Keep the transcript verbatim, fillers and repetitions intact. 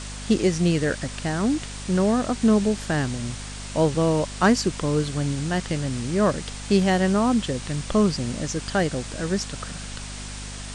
He is neither a count nor of noble family, although I suppose when you met him in New York he had an object in posing as a titled aristocrat.